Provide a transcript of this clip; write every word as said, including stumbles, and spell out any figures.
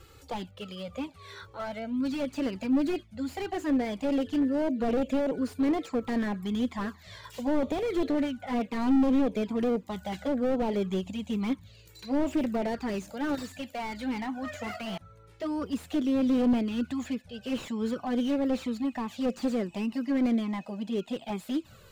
Type के लिए थे और मुझे अच्छे लगते। मुझे दूसरे पसंद आए थे लेकिन वो बड़े थे और उसमें ना छोटा नाप भी नहीं था। वो होते हैं ना जो थोड़े टांग में भी होते हैं थोड़े ऊपर तक, वो वाले देख रही थी मैं। वो फिर बड़ा था इसको ना, और उसके पैर जो है ना वो छोटे हैं। तो इसके लिए लिए मैंने टू फिफ्टी के शूज़, और ये वाले शूज़ ना काफ़ी अच्छे चलते हैं क्योंकि मैंने नैना को भी दिए थे ऐसी।